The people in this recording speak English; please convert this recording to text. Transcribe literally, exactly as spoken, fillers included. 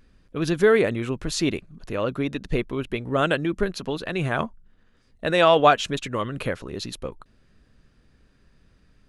It was a very unusual proceeding, but they all agreed that the paper was being run on new principles anyhow, and they all watched Mister Norman carefully as he spoke.